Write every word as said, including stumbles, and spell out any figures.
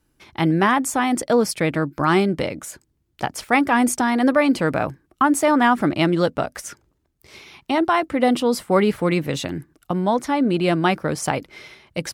and mad science illustrator Brian Biggs. That's Frank Einstein and the Brain Turbo, on sale now from Amulet Books. And by Prudential's forty forty Vision, a multimedia microsite